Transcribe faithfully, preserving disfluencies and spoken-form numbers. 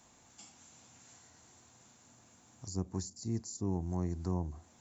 запусти цу мой дом